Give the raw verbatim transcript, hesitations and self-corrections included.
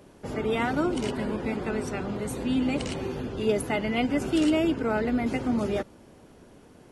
Feriado, yo tengo que encabezar un desfile y estar en el desfile y probablemente como día